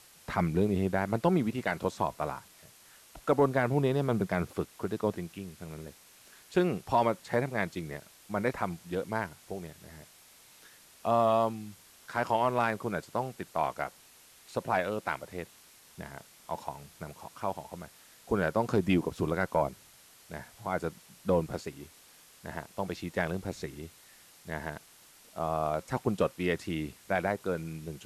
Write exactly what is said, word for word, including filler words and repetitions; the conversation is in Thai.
ทำเรื่องนี้ให้ได้มันต้องมีวิธีการทดสอบตลาดกระบวนการพวกนี้เนี่ยมันเป็นการฝึก critical thinking ทั้งนั้นเลยซึ่งพอมาใช้ทำงานจริงเนี่ยมันได้ทำเยอะมากพวกเนี้ยนะฮะขายของออนไลน์คุณอาจจะต้องติดต่อกับซัพพลายเออร์ต่างประเทศนะฮะเอาของนำเข้าของเข้ามาคุณอาจจะต้องเคยดีลกับศุลกากรนะเพราะอาจจะโดนภาษีนะฮะต้องไปชี้แจงเรื่องภาษีนะฮะถ้าคุณจด วี ไอ ที รายได้เกิน หนึ่ง